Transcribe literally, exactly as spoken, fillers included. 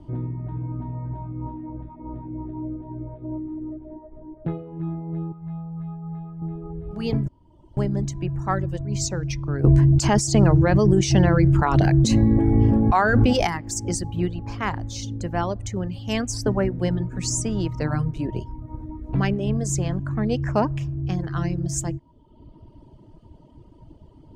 We invite women to be part of a research group testing a revolutionary product. R B X is a beauty patch developed to enhance the way women perceive their own beauty. My name is Ann Carney Cook, and I am a psychologist.